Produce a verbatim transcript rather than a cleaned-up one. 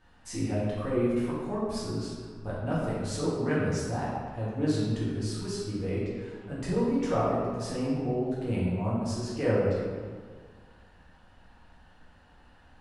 He had craved for corpses, but nothing so grim as that had risen to his whiskey bait until he tried the same old game on Missus Garrity.